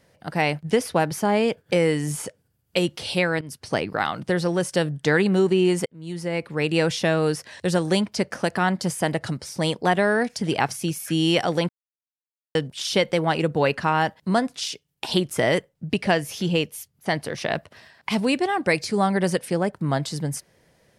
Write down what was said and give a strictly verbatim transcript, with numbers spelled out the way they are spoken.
Okay, this website is a Karen's playground. There's a list of dirty movies, music, radio shows. There's a link to click on to send a complaint letter to the F C C, a link to the shit they want you to boycott. Munch hates it because he hates censorship. Have we been on break too long, or does it feel like Munch has been...